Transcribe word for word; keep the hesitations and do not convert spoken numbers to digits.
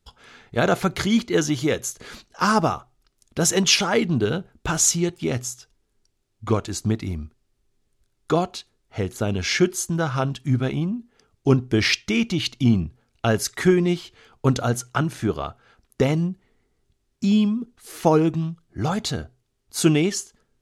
Ja, da verkriecht er sich jetzt. Aber das Entscheidende passiert jetzt. Gott ist mit ihm. Gott hält seine schützende Hand über ihn und bestätigt ihn als König und als Anführer. Denn ihm folgen Leute. Zunächst